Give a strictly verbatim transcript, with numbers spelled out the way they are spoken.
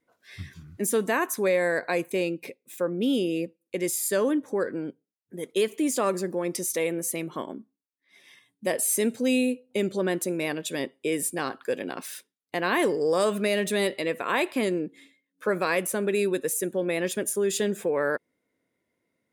Mm-hmm. And so that's where I think for me, it is so important that if these dogs are going to stay in the same home, that simply implementing management is not good enough. And I love management. And if I can provide somebody with a simple management solution for